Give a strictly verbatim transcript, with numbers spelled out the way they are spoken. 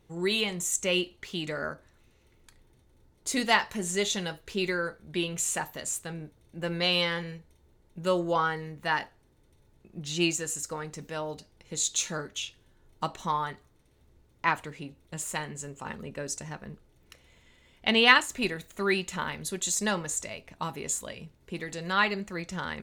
reinstate Peter to that position of Peter being Cephas, the, the man, the one that Jesus is going to build his church upon after he ascends and finally goes to heaven. And he asked Peter three times, which is no mistake, obviously. Peter denied him three times.